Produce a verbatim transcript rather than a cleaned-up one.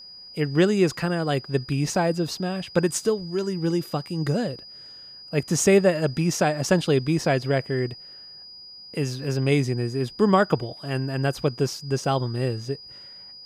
It really is kind of like the B-sides of Smash, but it's still really, really fucking good. Like, to say that a B-side, essentially a B-sides record is is amazing, is is remarkable, and and that's what this this album is. It,